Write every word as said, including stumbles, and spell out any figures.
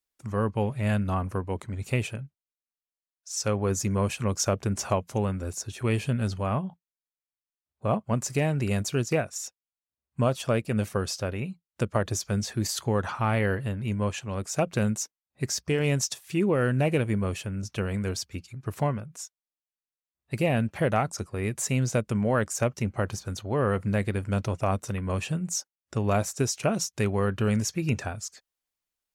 verbal and nonverbal communication. So was emotional acceptance helpful in this situation as well? Well, once again, the answer is yes. Much like in the first study, the participants who scored higher in emotional acceptance experienced fewer negative emotions during their speaking performance. Again, paradoxically, it seems that the more accepting participants were of negative mental thoughts and emotions, the less distressed they were during the speaking task.